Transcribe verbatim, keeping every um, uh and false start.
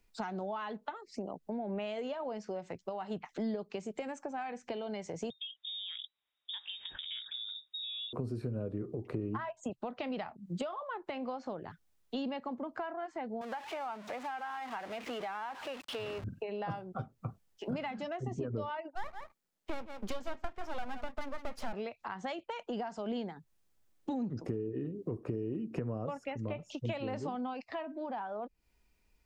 O sea, no alta, sino como media o en su defecto bajita. Lo que sí tienes que saber es que lo necesitas. Concesionario, ok. Ay, sí, porque mira, yo mantengo sola y me compro un carro de segunda que va a empezar a dejarme tirada, que, que, que la... que, mira, yo necesito Entiendo. algo que yo sepa que solamente tengo que echarle aceite y gasolina. Punto. Ok, ok, ¿qué más? Porque es ¿Qué que, que, que le sonó el carburador.